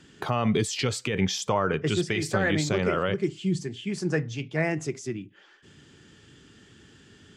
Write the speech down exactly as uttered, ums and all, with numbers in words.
come, it's just getting started, just, just based started. on you I mean, saying that, at, right? Look at Houston. Houston's a gigantic city.